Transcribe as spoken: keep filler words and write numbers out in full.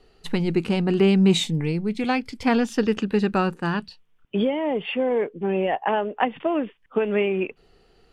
when you became a lay missionary. Would you like to tell us a little bit about that? Yeah, sure, Maria. Um, I suppose when we